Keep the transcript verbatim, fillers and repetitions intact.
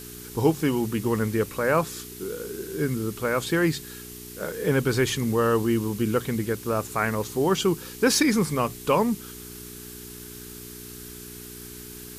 But hopefully we'll be going into a playoff, uh, into the playoff series, uh, in a position where we will be looking to get to that final four. So this season's not done.